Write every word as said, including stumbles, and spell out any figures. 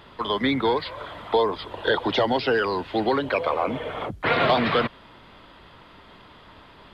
Los domingos, pues escuchamos el fútbol en catalán, aunque